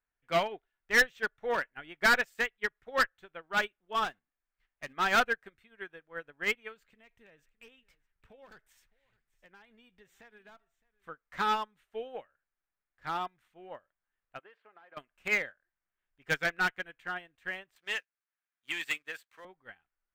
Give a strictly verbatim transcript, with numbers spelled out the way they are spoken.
Go. There's your port. Now you got to set your port to the right one. And my other computer that where the radio is connected has eight ports. And I need to set it up for COM four. COM four. Now this one I don't care because I'm not going to try and transmit using this program.